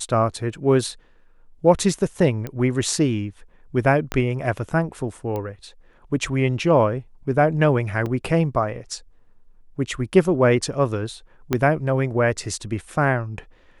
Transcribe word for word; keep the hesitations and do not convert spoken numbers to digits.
started was, what is the thing we receive without being ever thankful for it, which we enjoy without knowing how we came by it, which we give away to others without knowing where 'tis to be found,